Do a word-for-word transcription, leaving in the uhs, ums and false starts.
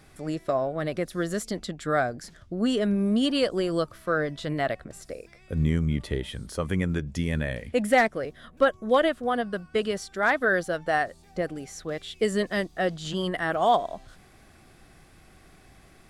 lethal, when it gets resistant to drugs, we immediately look for a genetic mistake. A new mutation, something in the D N A. Exactly. But what if one of the biggest drivers of that deadly switch isn't a, a gene at all?